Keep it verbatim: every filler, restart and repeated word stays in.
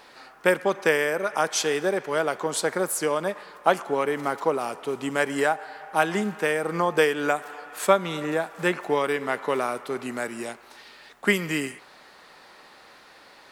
per poter accedere poi alla consacrazione al cuore immacolato di Maria, all'interno della famiglia del cuore immacolato di Maria. Quindi